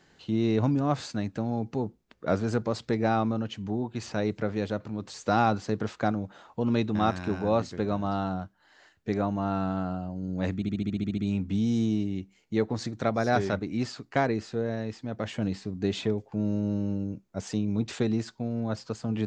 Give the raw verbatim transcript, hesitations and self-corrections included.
que home office, né? Então, pô, às vezes eu posso pegar o meu notebook e sair para viajar para um outro estado, sair para ficar no ou no meio do mato que eu Ah, é gosto, pegar verdade. uma pegar uma um Airbnb e eu consigo trabalhar, Sei. sabe? Isso, cara, isso é isso me apaixona, isso deixa eu com assim muito feliz com a situação de